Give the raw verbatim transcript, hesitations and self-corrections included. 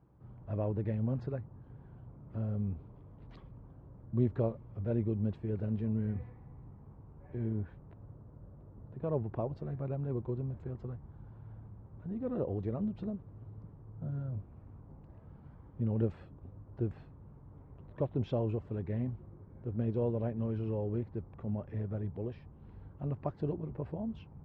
of how the game went today. Um, we've got a very good midfield engine room who they got overpowered today by them. They were good in midfield today, and you got to hold your hand up to them. Um, you know, they've they've got themselves up for the game. They've made all the right noises all week. They've come out here very bullish, and they've backed it up with a performance.